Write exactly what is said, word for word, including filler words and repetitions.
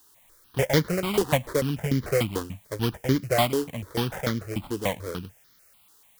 The Oaklanders had seventeen children, of which eight daughters and four sons reached adulthood.